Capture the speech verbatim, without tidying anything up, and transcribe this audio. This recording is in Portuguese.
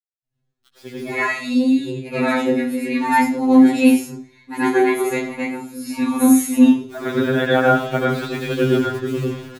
E aí, eu acho que eu preciso mais por conta disso. Mas eu também não sei como é que funciona assim.